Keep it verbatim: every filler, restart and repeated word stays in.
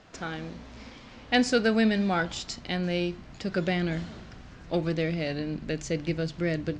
time. And so the women marched, and they took a banner over their head and that said, "Give us bread," but